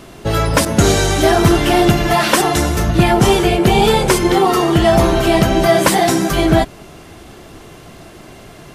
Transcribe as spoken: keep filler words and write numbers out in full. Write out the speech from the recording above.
لو كان ده حب يا ويلي منه، لو كان ده ذنب